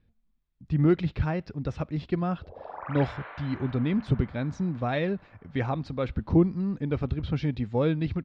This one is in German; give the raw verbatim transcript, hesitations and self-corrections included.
die Möglichkeit, und das habe ich gemacht, noch die Unternehmen zu begrenzen, weil wir haben zum Beispiel Kunden in der Vertriebsmaschine, die wollen nicht mit